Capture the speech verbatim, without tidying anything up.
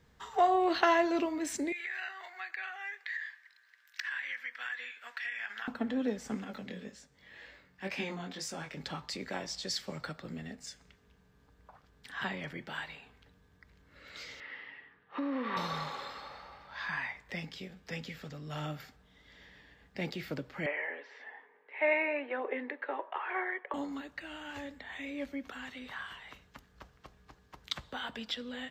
Oh, hi, little Miss Nia. Oh, my God. Hi, everybody. Okay, I'm not going to do this. I'm not going to do this. I came on just so I can talk to you guys just for a couple of minutes. Hi, everybody. Whew. Hi. Thank you. Thank you for the love. Thank you for the prayers. Hey, yo, Indigo Art. Oh, my God. Hey, everybody. Hi. Bobby Gillette.